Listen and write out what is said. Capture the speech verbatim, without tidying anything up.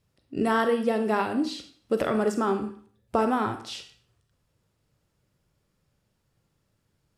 Narayanganj, with Umar's mum, by March.